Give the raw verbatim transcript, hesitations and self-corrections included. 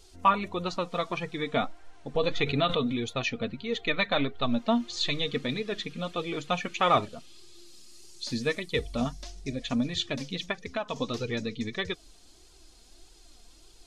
πάλι κοντά στα τετρακόσια κυβικά. Οπότε ξεκινά το αντλιοστάσιο κατοικίες και δέκα λεπτά μετά, στις εννιά και πενήντα, ξεκινά το αντλιοστάσιο ψαράδικα. Στις δέκα και επτά η δεξαμενή στις κατοικίες πέφτει κάτω από τα τριάντα κυβικά και